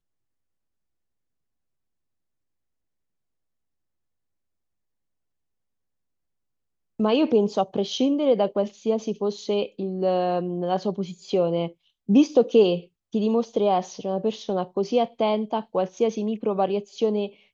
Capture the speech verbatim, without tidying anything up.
Ma io penso, a prescindere da qualsiasi fosse il, ehm, la sua posizione, visto che ti dimostri essere una persona così attenta a qualsiasi micro variazione